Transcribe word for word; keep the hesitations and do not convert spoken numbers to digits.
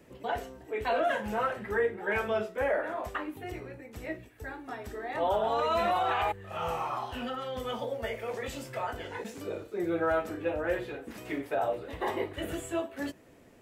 What? Wait, that was not great grandma's bear. No, I said it was a gift from my grandma. Oh, God. Oh. Oh, the whole makeover is just gone. This thing's been around for generations. two thousand. This is so personal.